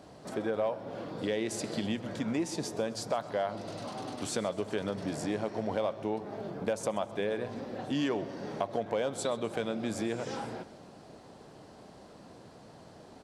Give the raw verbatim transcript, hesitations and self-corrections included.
Federal, e é esse equilíbrio que nesse instante está a cargo do senador Fernando Bezerra como relator dessa matéria, e eu, acompanhando o senador Fernando Bezerra,